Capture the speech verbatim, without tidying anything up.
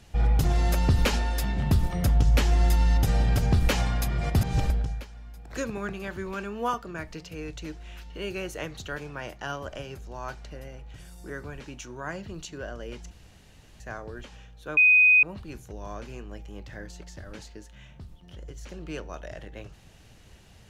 Good morning everyone and welcome back to TaylorTube. Today guys, I'm starting my L A vlog today. We are going to be driving to L A. It's six hours, so I won't be vlogging like the entire six hours because it's going to be a lot of editing.